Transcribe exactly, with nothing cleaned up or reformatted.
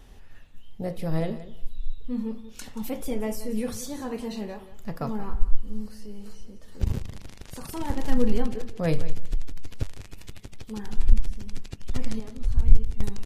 naturel. Mmh. En fait, elle va se durcir avec la chaleur. D'accord. Voilà. Donc c'est, c'est très... Ça ressemble à la pâte à modeler un peu. Oui. Voilà. Donc c'est agréable de travailler avec, euh,